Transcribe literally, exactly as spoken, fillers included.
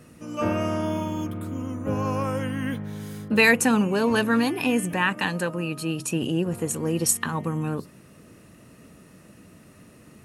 Baritone Will Liverman is back on W G T E with his latest album